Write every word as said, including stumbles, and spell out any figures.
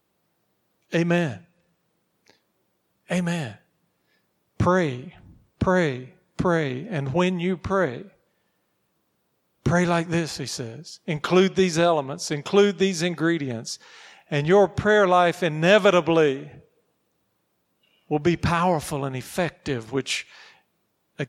Amen. Amen. Pray, pray, pray. And when you pray, pray like this, he says. Include these elements, include these ingredients, and your prayer life inevitably will be powerful and effective, which